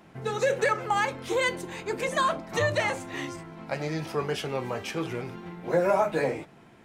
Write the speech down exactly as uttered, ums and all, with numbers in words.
No, they're, they're my kids. You cannot do this. I need information on my children. Where are they?